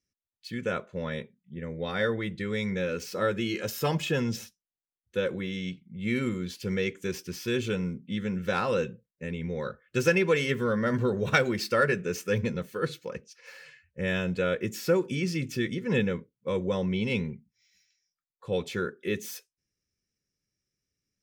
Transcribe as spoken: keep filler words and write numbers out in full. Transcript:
to that point, you know, why are we doing this? Are the assumptions that we use to make this decision even valid anymore? Does anybody even remember why we started this thing in the first place? And uh, it's so easy to, even in a, a well-meaning culture, it's